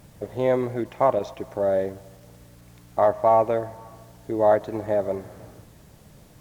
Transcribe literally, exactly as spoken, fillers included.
of him who taught us to pray, Our Father, who art in heaven,